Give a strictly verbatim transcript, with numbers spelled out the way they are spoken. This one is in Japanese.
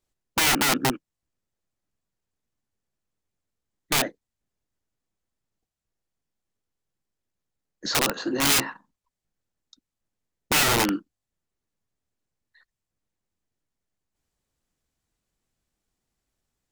うんうんうん。はい。そうですね。うん。